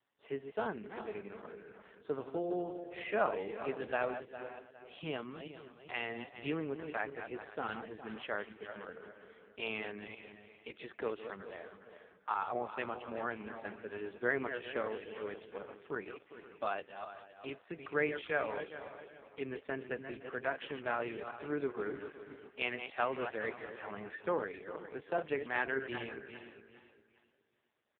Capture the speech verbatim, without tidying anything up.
his son. So the whole show is about him and dealing with the fact that his son has been charged with murder. And it just goes from there. Uh, I won't say much more in the sense that it is very much a show enjoyed spoiler-free, but it's a great show in the sense that the production value is through the roof, and it tells a very compelling story. The subject matter being